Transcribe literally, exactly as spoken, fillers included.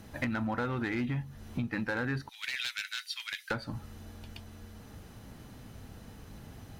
Enamorado de ella, intentará descubrir la verdad sobre el caso.